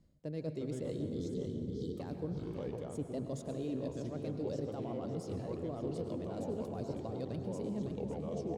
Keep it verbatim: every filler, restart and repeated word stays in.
negatiivisia ilmiöitä ikään kuin sitten, koska ne ilmiöt myös rakentuu eri tavalla, niin siinä laaduiset ominaisuudet vaikuttaa jotenkin siihen.